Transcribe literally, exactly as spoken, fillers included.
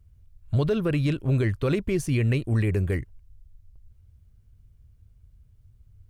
முதல் வரியில் உங்கள் தொலைபேசி எண்ணை உள்ளிடுங்கள்.